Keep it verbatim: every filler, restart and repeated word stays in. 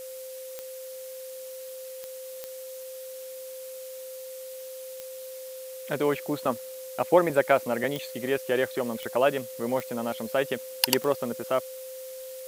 Это очень вкусно. Оформить заказ на органический грецкий орех в темном шоколаде вы можете на нашем сайте или просто написав